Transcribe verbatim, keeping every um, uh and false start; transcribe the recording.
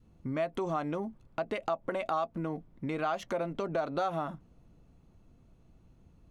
ਮੈਂ ਤੁਹਾਨੂੰ ਅਤੇ ਆਪਣੇ ਆਪ ਨੂੰ ਨਿਰਾਸ਼ ਕਰਨ ਤੋਂ ਡਰਦਾ ਹਾਂ।